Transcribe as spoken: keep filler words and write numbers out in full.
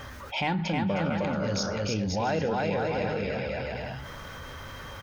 Hampton Borough is a wider area.